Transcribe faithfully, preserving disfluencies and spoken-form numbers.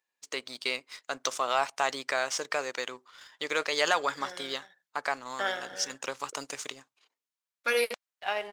de Iquique, Antofagasta, Arica, cerca de Perú. Yo creo que allá el agua es más tibia. Ah, Acá no, el ah. centro es bastante fría. Pero, a ver,